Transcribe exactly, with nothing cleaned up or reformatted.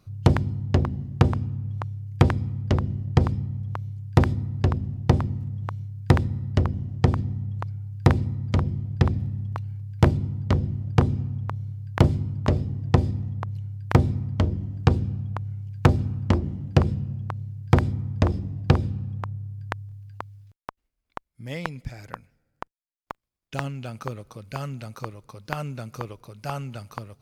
Main pattern. Dan dan koroko, dan dan koroko, dan dan koroko, dan dan koroko.